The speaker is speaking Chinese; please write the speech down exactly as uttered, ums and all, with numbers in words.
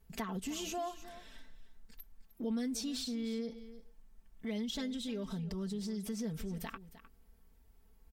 到，就是说，我们其实人生就是有很多，就是这是很复杂。